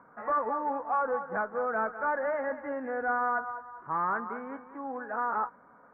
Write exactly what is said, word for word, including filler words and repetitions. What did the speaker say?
बहू और झगड़ा करे दिन रात, हांडी चूल्हा